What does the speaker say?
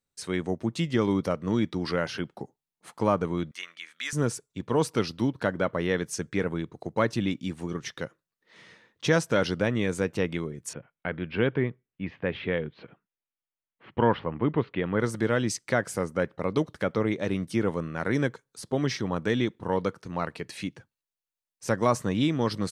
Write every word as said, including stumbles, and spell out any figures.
своего пути делают одну и ту же ошибку. Вкладывают деньги в бизнес и просто ждут, когда появятся первые покупатели и выручка. Часто ожидание затягивается, а бюджеты истощаются. В прошлом выпуске мы разбирались, как создать продукт, который ориентирован на рынок с помощью модели Product Market Fit. Согласно ей, можно